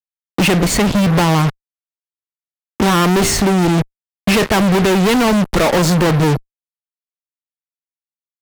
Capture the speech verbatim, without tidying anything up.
že by se hýbala. Já myslím, že tam bude jenom pro ozdobu.